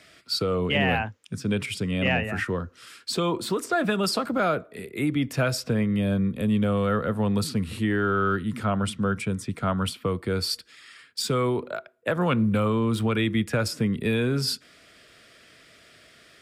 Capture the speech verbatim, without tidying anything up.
So yeah. anyway, it's an interesting animal yeah, yeah. for sure. So so let's dive in. Let's talk about A B testing and, and you know, everyone listening here, e-commerce merchants, e-commerce focused. So everyone knows what A B testing is.